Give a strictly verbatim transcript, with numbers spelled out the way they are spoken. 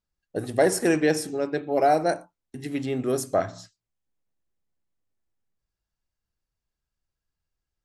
A gente vai escrever a segunda temporada e dividir em duas partes.